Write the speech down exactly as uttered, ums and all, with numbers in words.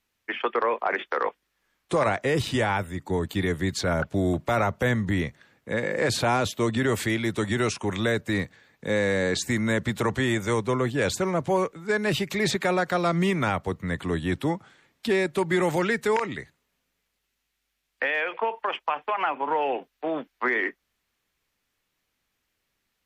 περισσότερο αριστερό. Τώρα, έχει άδικο, κύριε Βίτσα, που παραπέμπει ε, εσάς, τον κύριο Φίλη, τον κύριο Σκουρλέτη ε, στην Επιτροπή Ιδεοντολογίας. Θέλω να πω, δεν έχει κλείσει καλά καλά μήνα από την εκλογή του και τον πυροβολείτε όλοι. Εγώ προσπαθώ να βρω που